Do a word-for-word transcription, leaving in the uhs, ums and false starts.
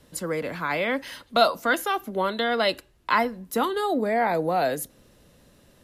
to rate it higher. But first off, Wonder, like, I don't know where I was.